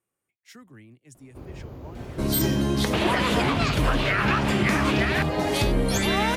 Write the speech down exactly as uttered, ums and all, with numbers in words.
TruGreen is the official lawn care.